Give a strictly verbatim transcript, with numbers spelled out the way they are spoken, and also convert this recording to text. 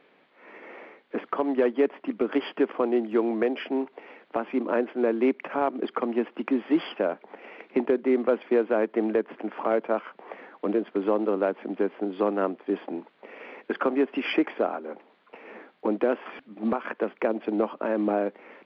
Es kommen ja jetzt die Berichte von den jungen Menschen, was sie im Einzelnen erlebt haben. Es kommen jetzt die Gesichter hinter dem, was wir seit dem letzten Freitag und insbesondere seit dem letzten Sonnabend wissen. Es kommen jetzt die Schicksale. Und das macht das Ganze noch einmal